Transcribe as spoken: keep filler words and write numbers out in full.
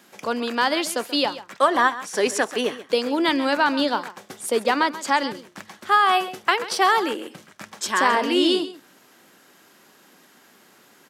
Con mi madre Sofía. Hola, soy Sofía. Tengo una nueva amiga. Se llama Charlie. Hi, I'm Charlie. Charlie.